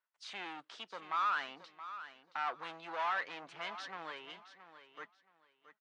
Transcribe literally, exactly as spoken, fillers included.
to keep in mind uh, when you are intentionally re-